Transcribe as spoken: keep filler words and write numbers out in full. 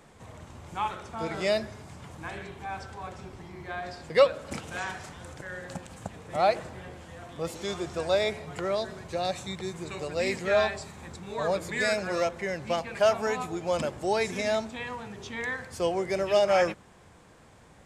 Not a ton. Do it again. ninety pass blocking for you guys. So go. Back, all right. Let's do the delay drill. Josh, you do the so delay drill. Guys, it's more once again, drill. We're up here in bump coverage. We want to avoid him. So we're going to run our